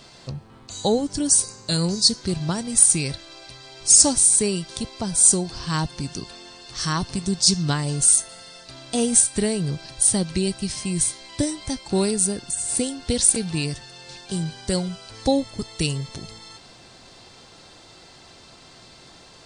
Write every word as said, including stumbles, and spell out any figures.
outros hão de permanecer. Só sei que passou rápido, rápido demais. É estranho saber que fiz tanta coisa sem perceber, em tão pouco tempo.